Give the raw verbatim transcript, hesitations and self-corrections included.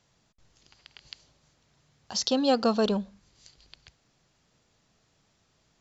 а с кем я говорю